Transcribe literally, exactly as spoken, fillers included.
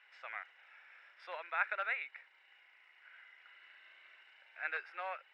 summer. So I'm back on a bike. And it's not